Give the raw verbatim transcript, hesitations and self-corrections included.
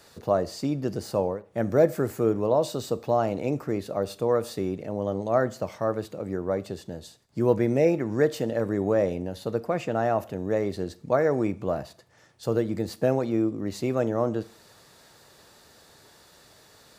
supply seed to the sower, and bread for food will also supply and increase our store of seed and will enlarge the harvest of your righteousness. You will be made rich in every way. Now, so the question I often raise is, why are we blessed? So that you can spend what you receive on your own